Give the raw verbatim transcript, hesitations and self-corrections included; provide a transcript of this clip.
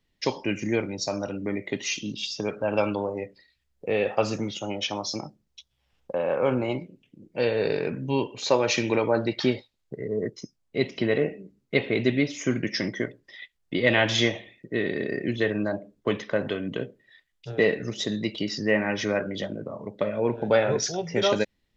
Çok da üzülüyorum insanların böyle kötü şey- sebeplerden dolayı e, hazin bir son yaşamasına. E, örneğin e, bu savaşın globaldeki e, et- etkileri epey de bir sürdü çünkü. Bir enerji e, üzerinden politika döndü. Evet. İşte Rusya dedi ki size enerji vermeyeceğim dedi Avrupa'ya. Avrupa Evet. bayağı bir O, o sıkıntı yaşadı. biraz